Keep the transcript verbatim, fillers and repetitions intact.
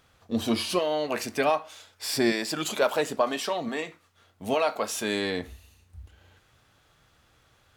on se chambre, et cetera. C'est, c'est le truc, après, c'est pas méchant, mais voilà, quoi, c'est...